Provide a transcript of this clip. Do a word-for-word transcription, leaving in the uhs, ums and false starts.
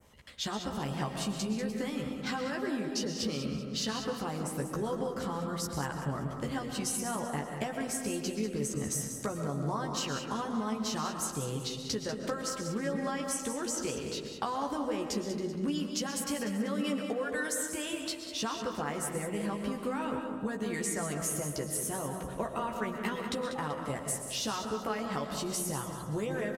Shopify helps you do your thing, however you cha-ching. Shopify is the global commerce platform that helps you sell at every stage of your business. From the launch your online shop stage to the first real-life store stage, all the way to the did we just hit a million orders stage, Shopify is there to help you grow. Whether you're selling scented soap or offering outdoor outfits, Shopify helps you sell wherever